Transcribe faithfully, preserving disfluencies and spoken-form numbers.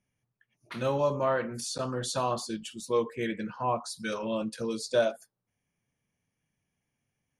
Noah Martin Summer Sausage was located in Hawkesville until his death.